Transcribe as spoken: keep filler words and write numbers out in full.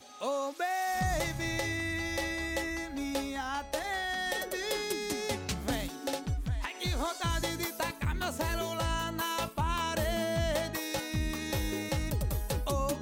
Oh baby, me atende. Vem, ai que vontade de tacar meu celular